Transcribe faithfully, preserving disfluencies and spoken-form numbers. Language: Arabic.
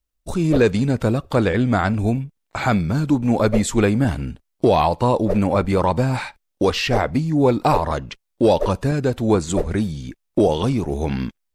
الذين تلقى العلم عنهم حماد بن أبي سليمان وعطاء بن أبي رباح والشعبي والأعرج وقتادة والزهري وغيرهم.